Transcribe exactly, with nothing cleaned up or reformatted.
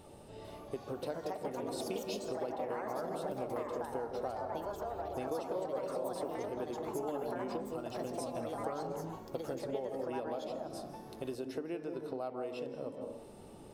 It protected freedom of speech, the right to bear arms, and the right to a fair trial. The English Bill of Rights also prohibited cruel and unusual punishments and affirmed the principle of free elections. It is attributed to the collaboration of